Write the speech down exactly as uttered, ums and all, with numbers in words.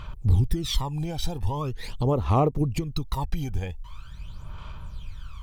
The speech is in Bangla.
ভূতের সামনে আসার ভয় আমার হাড় পর্যন্ত কাঁপিয়ে দেয়।